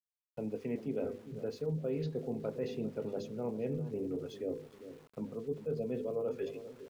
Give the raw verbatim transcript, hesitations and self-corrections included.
En definitiva, de ser un país que competeixi internacionalment en innovació, amb productes de més valor afegit.